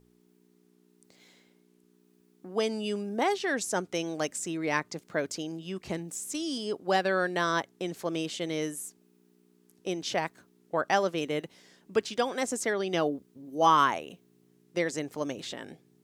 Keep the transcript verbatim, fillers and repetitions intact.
When you measure something like C-reactive protein, you can see whether or not inflammation is in check or elevated, but you don't necessarily know why there's inflammation.